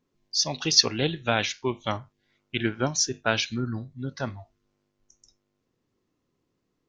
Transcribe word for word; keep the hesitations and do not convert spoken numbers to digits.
centré sur l'élevage bovin et le vin cépage melon notamment.